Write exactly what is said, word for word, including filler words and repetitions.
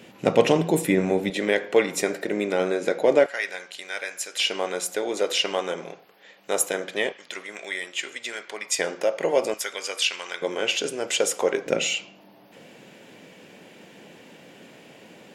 Na początku filmu widzimy, jak policjant kryminalny zakłada kajdanki na ręce trzymane z tyłu zatrzymanemu. Następnie, w drugim ujęciu, widzimy policjanta prowadzącego zatrzymanego mężczyznę przez korytarz.